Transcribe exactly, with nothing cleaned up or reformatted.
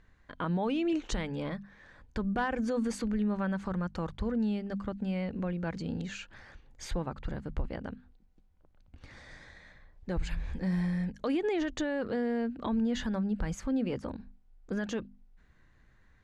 A moje milczenie to bardzo wysublimowana forma tortur, niejednokrotnie boli bardziej niż słowa, które wypowiadam. Dobrze. O jednej rzeczy o mnie, szanowni państwo, nie wiedzą. Znaczy,